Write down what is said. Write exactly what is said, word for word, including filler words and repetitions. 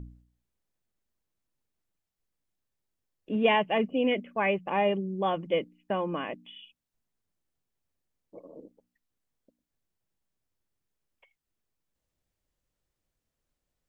Yes, I've seen it twice. I loved it so much.